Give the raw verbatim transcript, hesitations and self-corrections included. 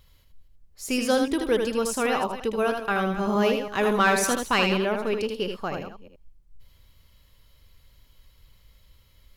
ছিজনটো প্ৰতি বছৰে অক্টোবৰত আৰম্ভ হয় আৰু মাৰ্চত ফাইনেলৰ সৈতে শেষ হয়।